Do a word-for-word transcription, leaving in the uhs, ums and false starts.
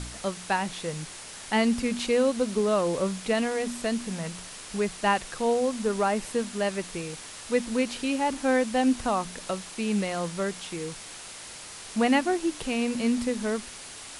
of fashion, and to chill the glow of generous sentiment with that cold, derisive levity with which he had heard them talk of female virtue. Whenever he came into her